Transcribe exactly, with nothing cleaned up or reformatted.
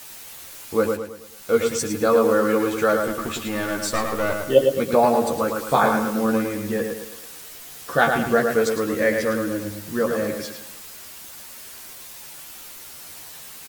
with Ocean City, Delaware. We always drive through Christiana and stop at that yep. McDonald's at like five in the morning and get crappy breakfast where the eggs aren't even real eggs.